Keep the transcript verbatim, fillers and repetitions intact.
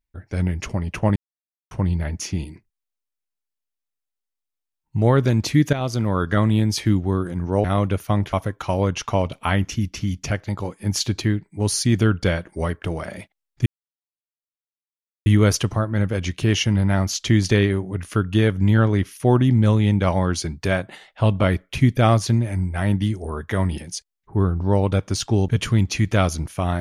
than in twenty twenty and twenty nineteen. More than two thousand Oregonians who were enrolled in a now defunct private college called I T T Technical Institute will see their debt wiped away. The U S Department of Education announced Tuesday it would forgive nearly forty million dollars in debt held by two thousand ninety Oregonians who were enrolled at the school between two thousand five